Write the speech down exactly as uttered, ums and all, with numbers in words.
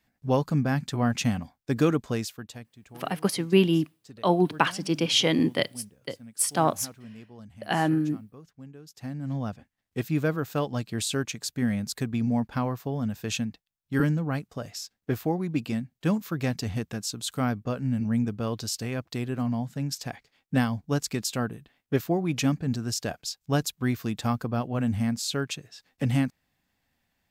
Welcome back to our channel, the go-to place for tech tutorials. I've got a really old battered edition that, that starts um, on both Windows ten and eleven. If you've ever felt like your search experience could be more powerful and efficient, you're in the right place. Before we begin, don't forget to hit that subscribe button and ring the bell to stay updated on all things tech. Now, let's get started. Before we jump into the steps, let's briefly talk about what enhanced search is. Enhanced